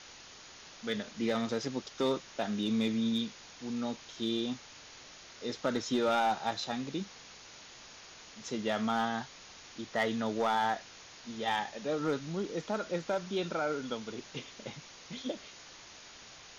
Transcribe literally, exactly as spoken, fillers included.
Bueno, digamos, hace poquito también me vi uno que es parecido a, a Shangri, se llama Itai no wa ya, es muy, está, está bien raro el nombre.